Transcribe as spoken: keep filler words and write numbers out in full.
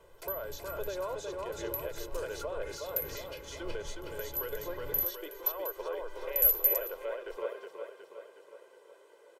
Price, but they also give you expert advice. Teach students to think critically, speak powerfully, and write effectively.